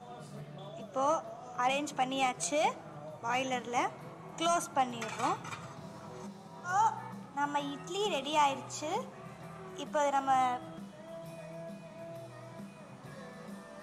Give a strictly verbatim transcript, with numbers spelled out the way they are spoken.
இப்போ அரேஞ்ச் பண்ணியாச்சு பாய்லரில் க்ளோஸ் பண்ணிடுறோம். இப்போ நம்ம இட்லி ரெடி ஆயிடுச்சு. இப்போ நம்ம